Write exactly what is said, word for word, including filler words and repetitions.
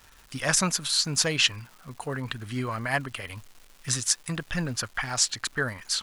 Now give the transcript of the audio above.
The essence of sensation, according to the view I'm advocating, is its independence of past experience.